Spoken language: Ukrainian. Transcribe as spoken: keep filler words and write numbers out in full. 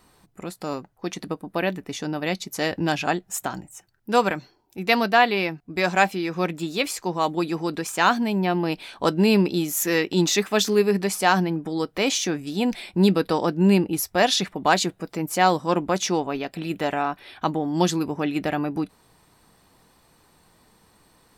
Просто хочу тебе попередити, що навряд чи це, на жаль, станеться. Добре. Йдемо далі біографією Гордієвського або його досягненнями. Одним із інших важливих досягнень було те, що він нібито одним із перших побачив потенціал Горбачова як лідера або можливого лідера майбутнього